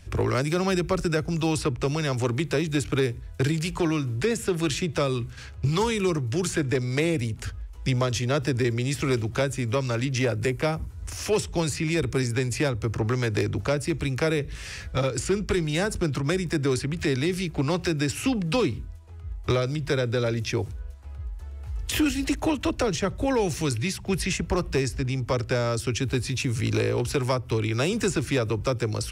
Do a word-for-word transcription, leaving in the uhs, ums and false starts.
probleme. Adică nu mai departe de acum două săptămâni am vorbit aici despre ridicolul desăvârșit al noilor burse de merit imaginate de ministrul educației, doamna Ligia Deca, fost consilier prezidențial pe probleme de educație, prin care uh, sunt premiați pentru merite deosebite elevii cu note de sub doi la admiterea de la liceu. Și un ridicol total. Și acolo au fost discuții și proteste din partea societății civile, observatorii, înainte să fie adoptate măsuri.